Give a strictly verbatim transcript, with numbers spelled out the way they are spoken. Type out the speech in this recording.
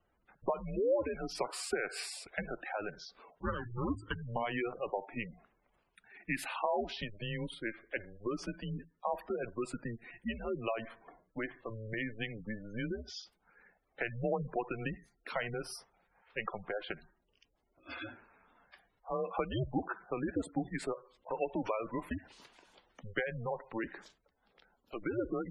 But more than her success and her talents, what I most admire about Ping is how she deals with adversity after adversity in her life with amazing resilience and, more importantly, kindness and compassion. Her, her new book, her latest book, is a, her autobiography, Bend Not Break, available